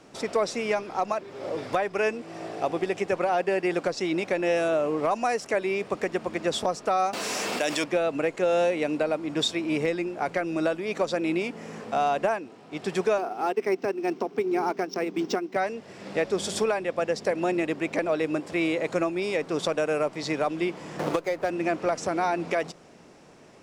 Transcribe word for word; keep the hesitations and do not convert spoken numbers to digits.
Situasi yang amat vibrant apabila kita berada di lokasi ini kerana ramai sekali pekerja-pekerja swasta dan juga mereka yang dalam industri e-hailing akan melalui kawasan ini, dan itu juga ada kaitan dengan topik yang akan saya bincangkan, iaitu susulan daripada statement yang diberikan oleh Menteri Ekonomi iaitu Saudara Rafizi Ramli berkaitan dengan pelaksanaan kaji